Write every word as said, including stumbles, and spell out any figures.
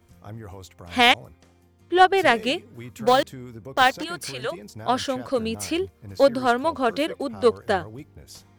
হ্যাঁ, বিপ্লবের আগে বল পার্টিও ছিল অসংখ্য মিছিল ও ধর্মঘটের উদ্যোক্তা।